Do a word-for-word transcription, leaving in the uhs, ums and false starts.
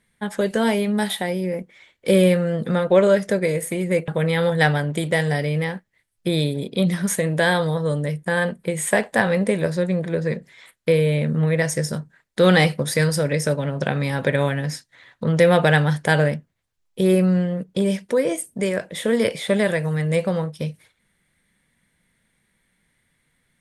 Ah, fue todo ahí en Bayahibe. Em, me acuerdo de esto que decís de que poníamos la mantita en la arena y, y nos sentábamos donde están exactamente los All Inclusive. Eh, muy gracioso. Tuve una discusión sobre eso con otra amiga, pero bueno, es un tema para más tarde. Em, y después de, yo le, yo le recomendé como que